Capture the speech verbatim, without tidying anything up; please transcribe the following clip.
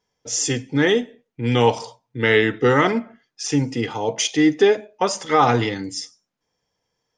Sydney noch Melbourne sind die Hauptstädte Australiens.